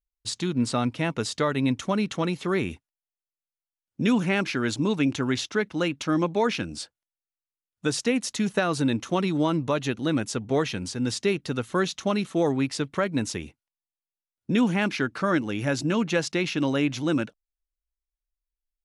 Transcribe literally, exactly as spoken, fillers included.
students on campus starting in twenty twenty-three. New Hampshire is moving to restrict late-term abortions. The state's two thousand twenty-one budget limits abortions in the state to the first twenty-four weeks of pregnancy. New Hampshire currently has no gestational age limit